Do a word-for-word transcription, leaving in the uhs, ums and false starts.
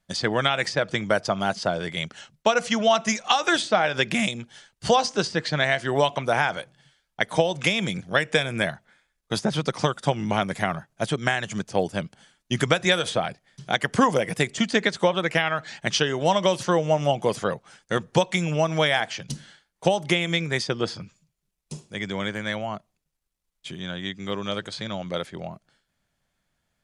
and say we're not accepting bets on that side of the game. But if you want the other side of the game, plus the six and a half, you're welcome to have it. I called gaming right then and there because that's what the clerk told me behind the counter. That's what management told him. You can bet the other side. I could prove it. I could take two tickets, go up to the counter, and show you one will go through and one won't go through. They're booking one-way action. Called gaming. They said, listen, they can do anything they want. You know, you can go to another casino and bet if you want.